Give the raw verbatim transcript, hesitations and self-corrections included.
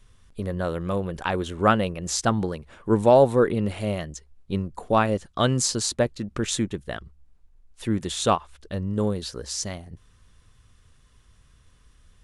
In another moment, I was running and stumbling, revolver in hand, in quiet, unsuspected pursuit of them, through the soft and noiseless sand.